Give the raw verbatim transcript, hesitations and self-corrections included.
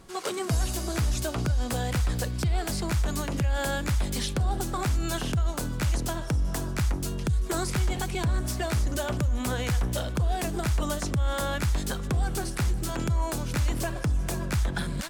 Мы поняла, что было, что говорить. Хотелось утонуть в драме, и чтобы он нашел переспать. Но среди океана слез всегда был маяк. Такой родной голос маме, набор простых, но нужных фраз. Она